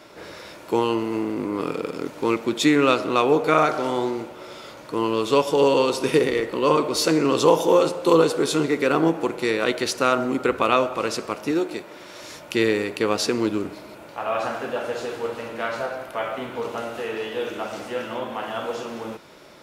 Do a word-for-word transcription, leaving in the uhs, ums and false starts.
Con, con el cuchillo en la, en la boca, con, con los ojos, de, con, lo, con sangre en los ojos, todas las expresiones que queramos, porque hay que estar muy preparados para ese partido que, que, que va a ser muy duro. Hablabas antes de hacerse fuerte en casa, parte importante de ello es la afición, ¿no? Mañana puede ser un buen